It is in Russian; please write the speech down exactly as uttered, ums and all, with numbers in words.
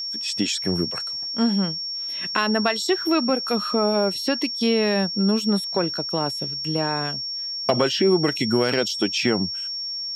статистическим выборкам. Угу. А на больших выборках все-таки нужно сколько классов для... А большие выборки говорят, что чем